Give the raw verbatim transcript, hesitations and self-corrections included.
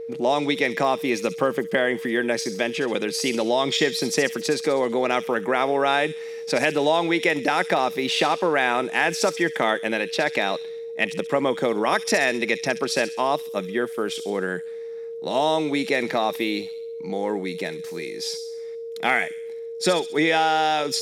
Long weekend coffee is the perfect pairing for your next adventure, whether it's seeing the long ships in San Francisco or going out for a gravel ride. So head to long weekend dot coffee, shop around, add stuff to your cart, and then at checkout, enter the promo code rock ten to get ten percent off of your first order. Long weekend coffee, more weekend, please. All right. So we uh